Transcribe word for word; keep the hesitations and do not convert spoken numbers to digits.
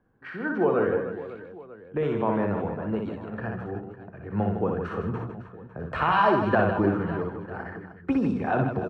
执着的人。另一方面呢，我们呢也能看出啊这孟获的淳朴，他一旦归顺之后，那是必然不